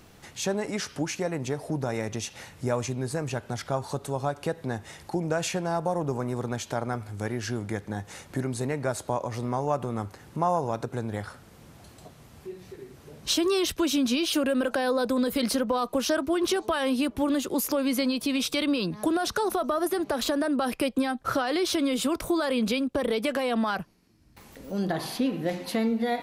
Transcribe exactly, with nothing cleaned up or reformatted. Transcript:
Шәне иш пуш яленже худа яджич. Яужиннызем жакнашкал хотлыға кетне. Кунда шәне оборудование вырнаштарна. Вәри жив гетне. Пюрімзене газпа ожын малладуна. Малалады пленрех. Шәне иш пушинчи шурымыр кайладуны фельдшерба акушер пунчы паянги пурныш условий занятивиштермень. Кунашкал фабавызем тахшандан бахкетня. Хали шәне журт хуларинжен перреде гаямар. Унда си веченде